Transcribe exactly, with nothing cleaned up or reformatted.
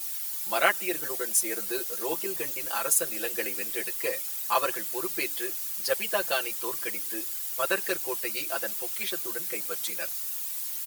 மராட்டியர்களுடன் சேர்ந்து ரோஹில்கண்டின் அரச நிலங்களை வென்றெடுக்க அவர்கள் பொறுப்பேற்று ஜபிதா கானை தோற்கடித்து பதர்கர் கோட்டையை அதன் பொக்கிஷத்துடன் கைப்பற்றினர்.